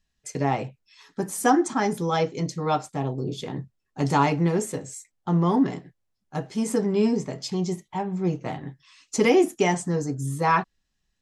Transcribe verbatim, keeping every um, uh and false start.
today. But sometimes life interrupts that illusion. A diagnosis, a moment, a piece of news that changes everything. Today's guest knows exactly